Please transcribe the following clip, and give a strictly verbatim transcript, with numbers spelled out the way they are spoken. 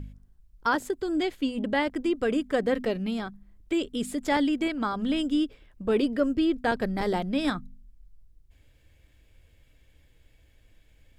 अस तुं'दे फीडबैक दी बड़ी कदर करने आं ते इस चाल्ली दे मामलें गी बड़ी गंभीरता कन्नै लैन्ने आं।